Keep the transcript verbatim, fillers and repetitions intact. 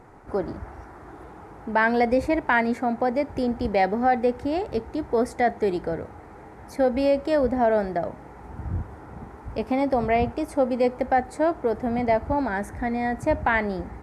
করি। বাংলাদেশের পানি সম্পদের তিনটি ব্যবহার দেখিয়ে একটি পোস্টার তৈরি করো। ছবি এঁকে উদাহরণ দাও। এখানে তোমরা একটি ছবি দেখতে পাচ্ছ। প্রথমে দেখো মাঝখানে আছে পানি।